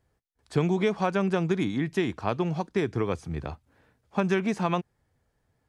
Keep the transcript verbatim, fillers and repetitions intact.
전국의 화장장들이 일제히 가동 확대에 들어갔습니다. 환절기 사망